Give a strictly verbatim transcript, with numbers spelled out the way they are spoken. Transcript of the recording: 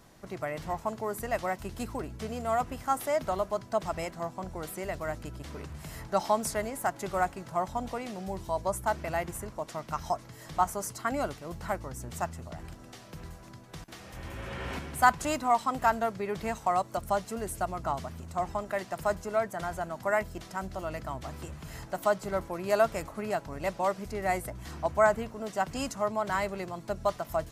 প্ৰতিবাৰে ধৰ্ষণ কৰিছিল এগৰাকী কিশোৰী তিনি নৰপিশাচে দলবদ্ধভাৱে ধৰ্ষণ কৰিছিল এগৰাকী কিশোৰী দশম শ্ৰেণীৰ ছাত্ৰীগৰাকীক ধৰ্ষণ কৰি মুমূৰ্ষ অৱস্থাত পেলাই দিছিল পথৰ কাষত পাছত স্থানীয় লোকে উদ্ধাৰ কৰিছিল ছাত্ৰীগৰাকীক ছাত্ৰী ধৰ্ষণ কাণ্ডৰ বিৰুদ্ধে সৰব তফাজ্জুল ইছলামৰ গাঁওবাসী ধৰ্ষণকাৰী তফাজ্জুলৰ জানাজা নকৰাৰ সিদ্ধান্ত ললে গাঁওবাসী তফাজ্জুলৰ পৰিয়ালক এঘৰীয়া কৰিলে বৰভেটিৰ ৰাইজে অপৰাধীৰ কোনো জাতি ধৰ্ম নাই বুলি মন্তব্য তফাজ্জুল